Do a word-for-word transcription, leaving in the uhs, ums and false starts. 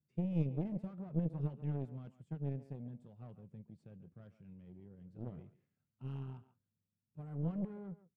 team, we didn't talk about mental health nearly as much. We certainly didn't say mental health. I think we said depression maybe or anxiety. Right. Uh, but I wonder